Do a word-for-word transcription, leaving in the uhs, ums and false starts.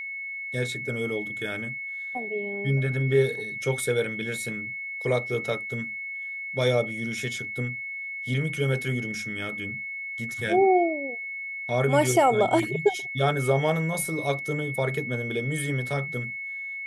Gerçekten öyle olduk yani. Tabii ya. Dün dedim bir e, çok severim bilirsin. Kulaklığı taktım. Bayağı bir yürüyüşe çıktım. yirmi kilometre yürümüşüm ya dün. Git gel. Oo, Harbi diyorum maşallah. yani hiç yani zamanın nasıl aktığını fark etmedim bile. Müziğimi taktım.